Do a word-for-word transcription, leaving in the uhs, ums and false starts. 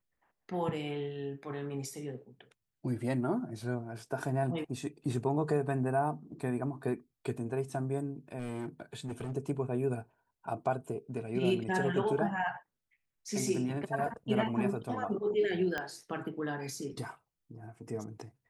por el, por el Ministerio de Cultura. Muy bien, ¿no? Eso, eso está genial. Muy Y, su- y supongo que dependerá, que digamos que, que tendréis también eh, diferentes tipos de ayuda, aparte de la ayuda del bien. Y Ministerio claro, de luego Cultura, cada, sí, en sí, cada dependencia de la comunidad comunidad autónoma autónoma. luego tiene ayudas particulares, sí. Ya, ya, efectivamente.